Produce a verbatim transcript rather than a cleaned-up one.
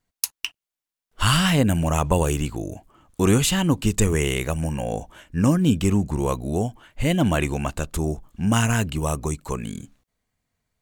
Haha hena mũramba wa irigũ ũrĩa ũcanũkĩte wega mũno, no ningĩ rungu rwaguo hena marigũ matatũ ma rangi wa ngoikoni.